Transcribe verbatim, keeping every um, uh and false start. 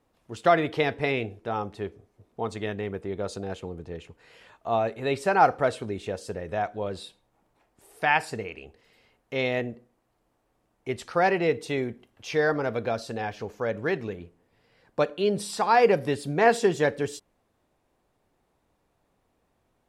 We're starting a campaign, Dom, to once again name it the Augusta National Invitational. Uh, they sent out a press release yesterday that was fascinating. And it's credited to Chairman of Augusta National, Fred Ridley. But inside of this message that they're